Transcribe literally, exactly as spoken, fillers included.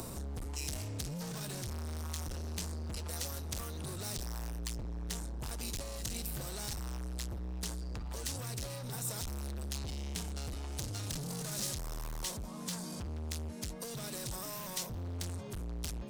Over them, if I want on go like I be David for life. Oluwa de massa. Over them, over them all.